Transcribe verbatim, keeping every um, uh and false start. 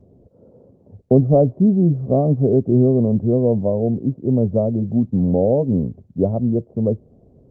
Und falls Sie sich fragen, verehrte Hörerinnen und Hörer, warum ich immer sage Guten Morgen, wir haben jetzt zum Beispiel